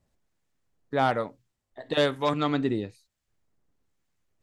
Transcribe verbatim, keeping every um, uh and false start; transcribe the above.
Claro. Entonces vos no mentirías.